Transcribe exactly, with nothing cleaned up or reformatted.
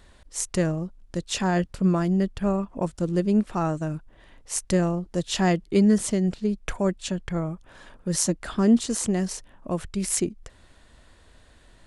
Still the child reminded her of the living father. Still the child innocently tortured her with the consciousness of deceit.